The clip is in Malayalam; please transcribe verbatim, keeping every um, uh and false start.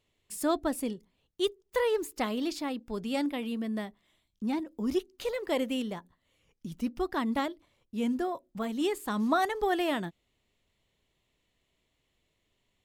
ജigsaw ഇത്രയും സ്റ്റൈലിഷായി പൊതിയാൻ കഴിയുമെന്ന് ഞാൻ ഒരിക്കലും കരുതിയില്ല. ഇതിപ്പോ കണ്ടാൽ എന്തോ വലിയ സമ്മാനം പോലെയാണ്.